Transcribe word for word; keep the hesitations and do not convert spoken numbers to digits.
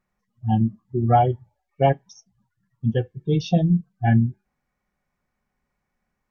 and to write correct interpretation and